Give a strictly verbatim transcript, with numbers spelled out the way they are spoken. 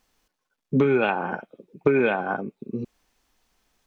เบื่อเบื่อ